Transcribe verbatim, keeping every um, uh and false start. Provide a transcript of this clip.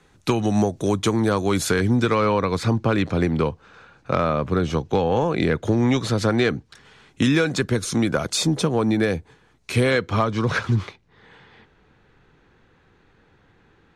또 못 먹고 옷 정리하고 있어요. 힘들어요라고 삼팔이팔님도 아, 보내주셨고, 예, 공육사사님 일 년째 백수입니다. 친척 언니네 개 봐주러 가는 게